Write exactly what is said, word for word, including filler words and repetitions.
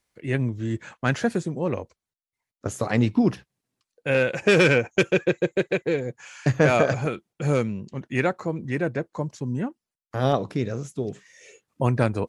Irgendwie. Mein Chef ist im Urlaub. Das ist doch eigentlich gut. Äh, ja, äh, und jeder kommt, jeder Depp kommt zu mir. Ah, okay, das ist doof. Und dann so,